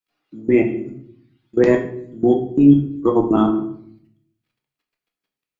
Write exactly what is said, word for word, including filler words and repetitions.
Men were smoking program.